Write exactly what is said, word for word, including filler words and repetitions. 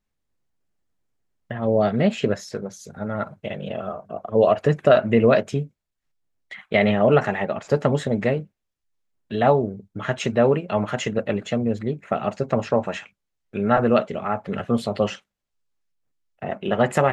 هو ماشي، بس بس انا يعني آه، هو ارتيتا دلوقتي، يعني هقول لك على حاجه. ارتيتا الموسم الجاي لو ما خدش الدوري او ما خدش الشامبيونز ليج، فارتيتا مشروعه فشل. لان انا دلوقتي لو قعدت من ألفين وتسعتاشر آه، لغايه سبع